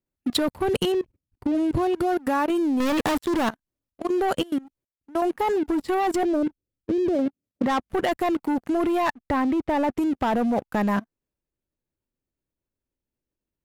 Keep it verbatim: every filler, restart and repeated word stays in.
ᱡᱚᱠᱷᱚᱱ ᱤᱧ ᱠᱩᱢᱵᱷᱚᱞᱜᱚᱲ ᱜᱟᱲᱤᱧ ᱧᱮᱞ ᱟᱹᱪᱩᱨᱟ ᱩᱱᱫᱚ ᱤᱧ ᱱᱚᱝᱠᱟᱧ ᱵᱩᱡᱷᱟᱹᱣᱟ ᱡᱮᱢᱚᱱ ᱤᱧ ᱫᱚ ᱨᱟᱹᱯᱩᱫ ᱟᱠᱟᱱ ᱠᱩᱠᱢᱩ ᱨᱮᱭᱟᱜ ᱴᱟᱺᱰᱤ ᱛᱟᱞᱟᱛᱤᱧ ᱯᱟᱨᱚᱢᱚᱜ ᱠᱟᱱᱟ ᱾